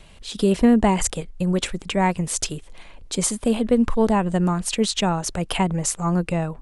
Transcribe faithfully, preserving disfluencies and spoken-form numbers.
She gave him a basket in which were the dragon's teeth, just as they had been pulled out of the monster's jaws by Cadmus long ago.